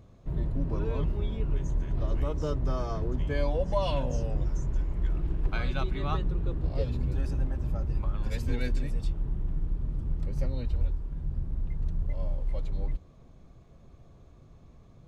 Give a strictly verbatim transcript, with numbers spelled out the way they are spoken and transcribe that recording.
E Cuba, nu? Da, da, da, da, uite Oma! Aici la prima? Aici, trei sute de metri, frate. trei sute de metri? Păi seamănă noi ce vrem. Facem ochi.